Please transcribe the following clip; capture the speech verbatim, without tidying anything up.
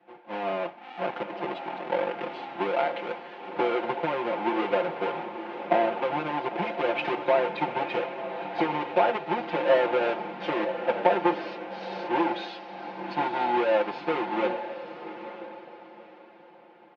Uh, I couldn't really speak to law, I guess. Real accurate. The, the quantity not really that important. Uh, but when it was a paintbrush to apply it to blue tip. So when you apply the blue tip, uh, the, sorry, apply this sluice to the, uh, the stove, the